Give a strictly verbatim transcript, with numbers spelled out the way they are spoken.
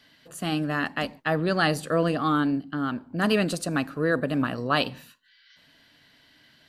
saying that I, I realized early on, um, not even just in my career, but in my life,